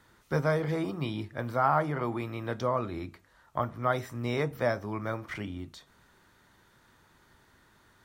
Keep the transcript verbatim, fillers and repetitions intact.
Byddai rheini yn dda i rywun i Nadolig, ond wnaeth neb feddwl mewn pryd.